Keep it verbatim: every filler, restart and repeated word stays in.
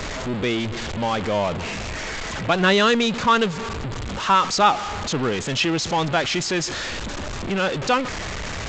will be my God. But Naomi kind of harps up to Ruth, and she responds back. She says, you know, don't